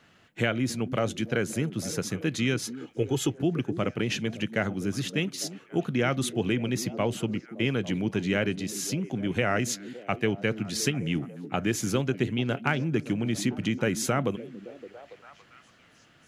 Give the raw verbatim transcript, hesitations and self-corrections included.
Realize no prazo de trezentos e sessenta dias concurso público para preenchimento de cargos existentes ou criados por lei municipal sob pena de multa diária de cinco mil reais até o teto de cem mil. A decisão determina ainda que o município de Itaiçaba